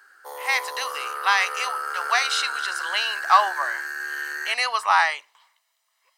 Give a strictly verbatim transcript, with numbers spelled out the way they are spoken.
had to do that. Like, it, the way she was just leaned over, and it was like,